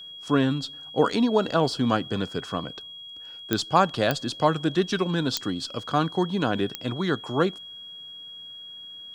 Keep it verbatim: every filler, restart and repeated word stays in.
friends, or anyone else who might benefit from it. This podcast is part of the digital ministries of Concord United, and we are grateful.